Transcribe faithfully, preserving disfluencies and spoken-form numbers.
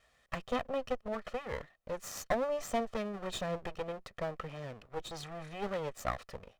I can't make it more clear. It's only something which I am beginning to comprehend, which is revealing itself to me.